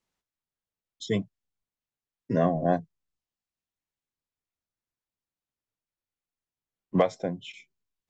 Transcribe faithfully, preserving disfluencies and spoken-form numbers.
sim. Não, é bastante.